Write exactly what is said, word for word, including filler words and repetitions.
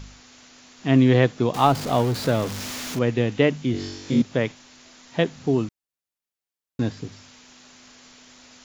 And we have to ask ourselves whether that is in fact helpful to businesses.